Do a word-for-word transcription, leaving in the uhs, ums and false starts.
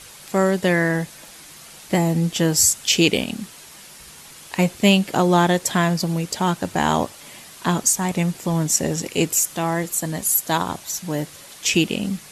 further than just cheating. I think a lot of times when we talk about outside influences, it starts and it stops with cheating.